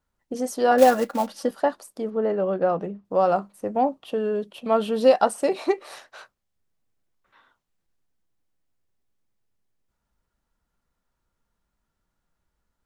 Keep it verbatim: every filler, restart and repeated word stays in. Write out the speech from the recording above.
J'y suis allée avec mon petit frère parce qu'il voulait le regarder. Voilà, c'est bon, tu, tu m'as jugé assez.